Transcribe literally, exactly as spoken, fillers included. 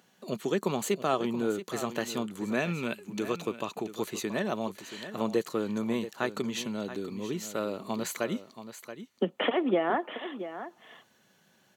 On pourrait commencer On par pourrait une commencer présentation par une de vous-même, de, de votre parcours de professionnel, votre avant, professionnel avant d'être nommé High Commissioner de Maurice euh, en Australie. En Australie. Très bien, très bien.